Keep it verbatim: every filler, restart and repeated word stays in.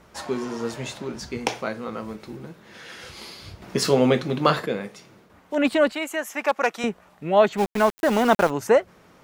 As coisas, as misturas que a gente faz lá na Vantur, né? Esse foi um momento muito marcante. O N I T Notícias fica por aqui. Um ótimo final de semana para você